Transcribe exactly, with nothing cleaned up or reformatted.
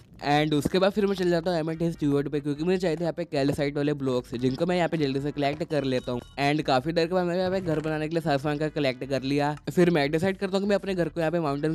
And उसके बाद फिर मैं चल जाता हूँ एमेथिस्ट स्टीवर्ड पे, क्योंकि मुझे चाहिए थे यहाँ पे कैल्साइट वाले ब्लॉक्स, जिनको मैं यहाँ पे जल्दी से कलेक्ट कर लेता हूँ। एंड काफी देर के बाद मैंने यहाँ पे घर बनाने के लिए सारा सामान का कलेक्ट कर लिया। फिर मैं डिसाइड करता हूँ कि मैं अपने घर को यहाँ पे माउंटेन